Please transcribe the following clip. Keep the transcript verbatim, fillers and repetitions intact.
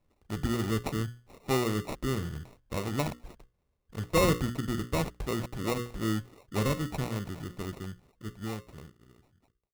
would be a richer, fuller experience of a life. And therapy can be the best place to work through whatever challenges you're facing with your case.